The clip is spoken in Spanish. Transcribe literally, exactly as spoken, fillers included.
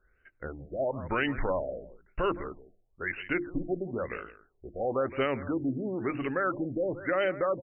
And jobs bring pride. Perfect. They stitch people together. If all that sounds good to you, visit American Gas Giant dot